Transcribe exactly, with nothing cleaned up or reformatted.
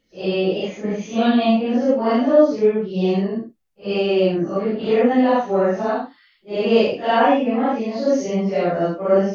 eh, expresiones que no se pueden traducir bien eh, o que pierden la fuerza de que cada idioma tiene su esencia, ¿verdad? Por